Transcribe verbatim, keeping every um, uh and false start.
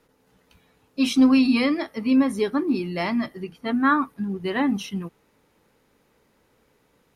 Icenwiyen d Imaziɣen yellan deg tama n udrar n Cenwa.